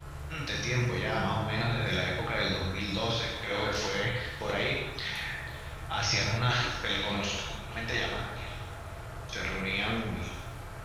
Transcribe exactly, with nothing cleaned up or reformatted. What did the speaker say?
de tiempo ya, más o menos desde la época del dos mil doce, creo que fue por ahí, hacían unas películas comúnmente llamadas, se reunían